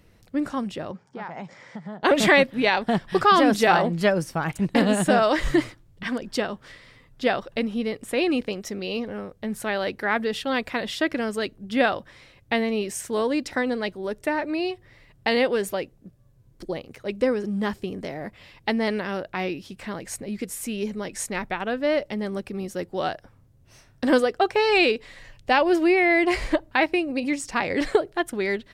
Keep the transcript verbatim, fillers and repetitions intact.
We can call him Joe. Yeah. Okay. I'm trying. Yeah. We'll call Joe's him Joe. Fine. Joe's fine. And so I'm like, Joe, Joe. And he didn't say anything to me. And so I like grabbed his shoulder and I kind of shook and I was like, Joe. And then he slowly turned and like looked at me and it was like blank. Like there was nothing there. And then I, I he kind of like, sna- you could see him like snap out of it and then look at me. He's like, what? And I was like, okay, that was weird. I think you're just tired. Like, that's weird.